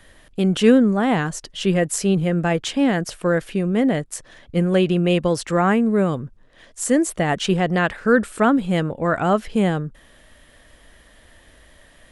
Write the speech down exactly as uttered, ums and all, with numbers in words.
In June last, she had seen him by chance for a few minutes in Lady Mabel's drawing room. Since that, she had not heard from him or of him.